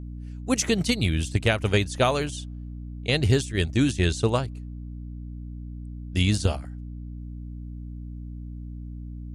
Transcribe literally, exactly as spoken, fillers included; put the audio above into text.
which continues to captivate scholars and history enthusiasts alike. These are